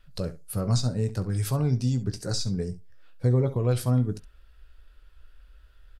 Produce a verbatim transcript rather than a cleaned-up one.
طيب فمثلا ايه، طب الفانل دي بتتقسم لايه؟ فاجي اقول لك والله الفانل بت...